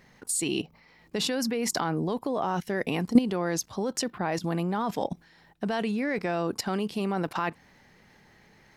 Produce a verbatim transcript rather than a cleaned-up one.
Let's see. The show's based on local author Anthony Doerr's Pulitzer Prize-winning novel. About a year ago, Tony came on the podcast